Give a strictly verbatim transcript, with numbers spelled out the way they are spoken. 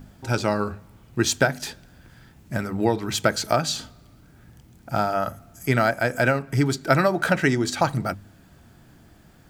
has our respect, and the world respects us. Uh, you know, I, I don't. He was. I don't know what country he was talking about.